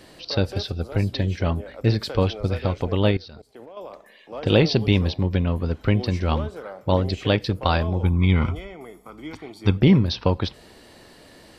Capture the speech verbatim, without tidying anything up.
surface of the printing drum is exposed with the help of a laser. The laser beam is moving over the printing drum while deflected by a moving mirror. The beam is focused